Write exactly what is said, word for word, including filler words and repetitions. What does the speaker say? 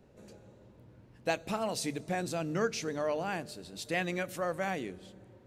That policy depends on nurturing our alliances and standing up for our values.